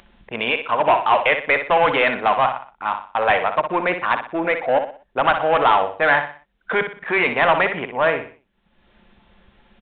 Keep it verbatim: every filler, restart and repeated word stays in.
ทีนี้เขาก็บอกเอาเอสเปรสโซ่เย็นเราก็อ้าวอะไรวะก็พูดไม่ชัดพูดไม่ครบแล้วมาโทษเราใช่ไหมคือคืออย่างเงี้ยเราไม่ผิดเว้ย